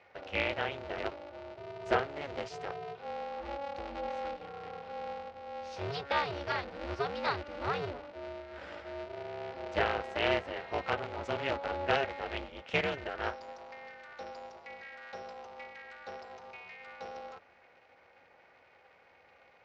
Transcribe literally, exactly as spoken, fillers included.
消えないんだよ。残念でした。死にたい以外の望みなんてないよ。じゃあせいぜい他の望みを考えるために生きるんだな。